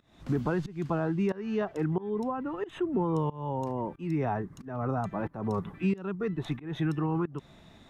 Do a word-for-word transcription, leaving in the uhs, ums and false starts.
Me parece que para el día a día el modo urbano es un modo ideal, la verdad, para esta moto. Y de repente, si querés en otro momento